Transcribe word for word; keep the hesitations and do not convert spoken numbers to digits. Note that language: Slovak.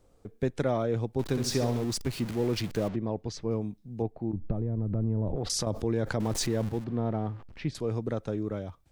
Petra a jeho potenciálne úspechy dôležité, aby mal po svojom boku Taliana Daniela Ossa, Poliaka Macieja Bodnara či svojho brata Juraja?